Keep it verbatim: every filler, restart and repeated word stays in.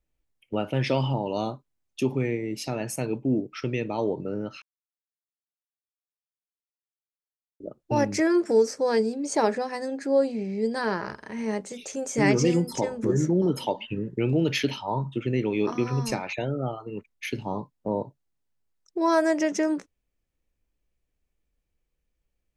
晚饭烧好了，就会下来散个步，顺便把我们，哇，嗯，真不错！你们小时候还能捉鱼呢，哎呀，这听起来有那种草真真不人工的错草坪、人工的池塘，就是那种有有什么假啊！山啊那种池塘，哦，哇，那这真